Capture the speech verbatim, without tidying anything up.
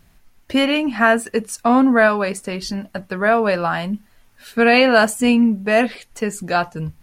Piring has its own railway station at the railway line Freilassing–Berchtesgaden.